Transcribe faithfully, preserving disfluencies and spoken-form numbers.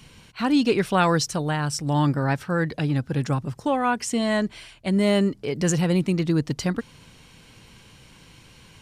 How do you get your flowers to last longer? I've heard, uh, you know, put a drop of Clorox in, and then it, does it have anything to do with the temperature?